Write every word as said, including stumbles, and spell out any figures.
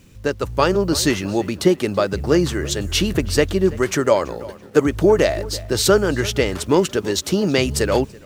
that the final decision will be taken by the Glazers and Chief Executive Richard Arnold. The report adds, the Sun understands most of his teammates at O